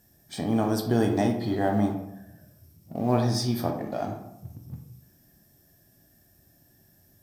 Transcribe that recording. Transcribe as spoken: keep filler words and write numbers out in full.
You know, this Billy Napier, I mean, what has he fucking done?